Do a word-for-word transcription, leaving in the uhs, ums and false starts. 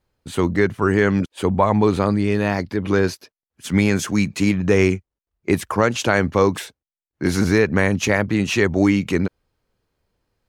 So good for him. So Bombo's on the inactive list. It's me and Sweet Tea today. It's crunch time, folks. This is it, man. Championship week. And